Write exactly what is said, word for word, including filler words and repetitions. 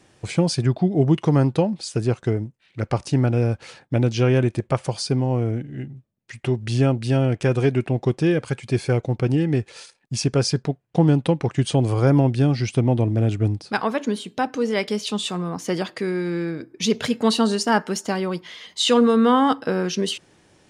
Confiance. Et du coup, au bout de combien de temps? C'est-à-dire que la partie mana- managériale n'était pas forcément euh, plutôt bien, bien cadrée de ton côté. Après, tu t'es fait accompagner, mais il s'est passé pour combien de temps pour que tu te sentes vraiment bien justement dans le management? Bah, en fait, je me suis pas posé la question sur le moment. C'est-à-dire que j'ai pris conscience de ça a posteriori. Sur le moment, euh, je me suis